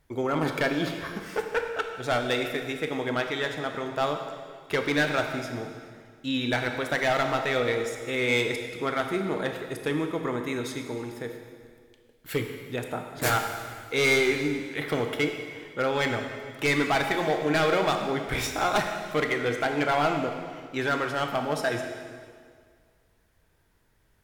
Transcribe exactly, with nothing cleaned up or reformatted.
Con una mascarilla. O sea, le dice, dice como que Michael Jackson ha preguntado ¿qué opina del racismo? Y la respuesta que da Abraham Mateo es eh, ¿con el racismo? Estoy muy comprometido, sí, con UNICEF. Fin, ya está. O sea, eh, es como ¿qué? Pero bueno, que me parece como una broma muy pesada porque lo están grabando y es una persona famosa. Y